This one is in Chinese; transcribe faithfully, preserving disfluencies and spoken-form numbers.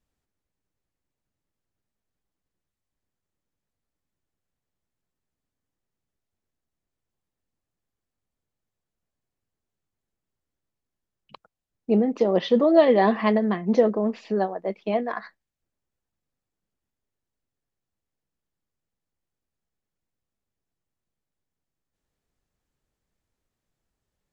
你们九十多个人还能瞒着公司，我的天呐！